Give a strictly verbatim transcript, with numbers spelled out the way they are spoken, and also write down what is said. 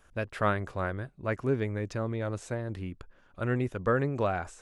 That trying climate, like living, they tell me, on a sand heap, underneath a burning glass.